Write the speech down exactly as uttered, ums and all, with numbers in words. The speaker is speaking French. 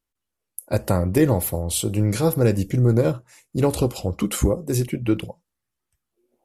Atteint dès l'enfance d'une grave maladie pulmonaire, il entreprend toutefois des études de droit.